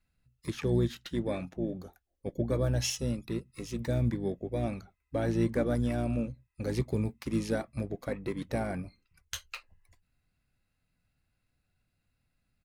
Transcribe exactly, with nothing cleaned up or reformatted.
eky'Oweekitiibwa Mpuuga okugabana ssente ezigambibwa okuba nga baazeegabanyaamu nga zikunukkiriza mu bukadde bitaano.